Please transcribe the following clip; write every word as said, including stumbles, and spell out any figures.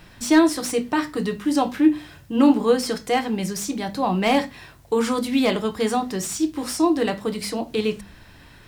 Tiens, sur ces parcs de plus en plus nombreux sur terre, mais aussi bientôt en mer. Aujourd'hui, elles représentent six pour cent de la production électrique.